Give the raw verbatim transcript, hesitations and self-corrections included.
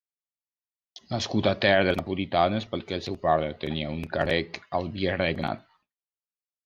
Nascut a terres napolitanes perquè el seu pare tenia un càrrec al virregnat.